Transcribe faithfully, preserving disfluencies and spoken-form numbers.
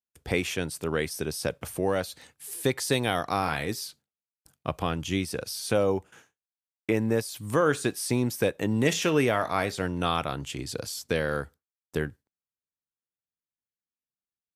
patience the race that is set before us, fixing our eyes upon Jesus. So in this verse, it seems that initially our eyes are not on Jesus. They're they're